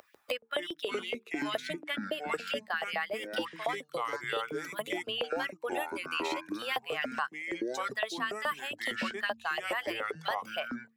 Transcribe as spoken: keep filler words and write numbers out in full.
टिप्पणी के लिए वॉशिंगटन में उनके कार्यालय के कॉल को ध्वनि मेल पर पुनर्निर्देशित किया गया था, जो दर्शाता है कि उनका कार्यालय बंद है।